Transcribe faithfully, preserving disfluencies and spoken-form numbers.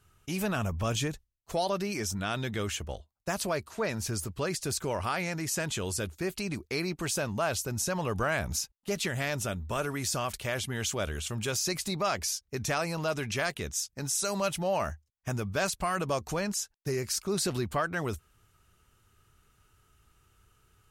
Even on a budget, quality is non-negotiable. That's why Quince is the place to score high-end essentials at fifty to eighty percent less than similar brands. Get your hands on buttery soft cashmere sweaters from just sixty bucks, Italian leather jackets, and so much more. And the best part about Quince, they exclusively partner with